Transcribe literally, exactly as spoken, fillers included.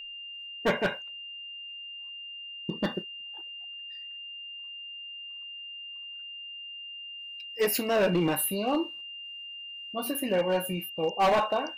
Es una de animación. No sé si la habrás visto. Avatar.